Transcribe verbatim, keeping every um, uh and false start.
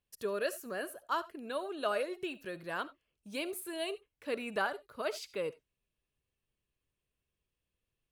Stores منٛز اکھ نوٚو لایلٹی پروگرام ییٚمۍ سٲنۍ خریدار خۄش کٔرۍ۔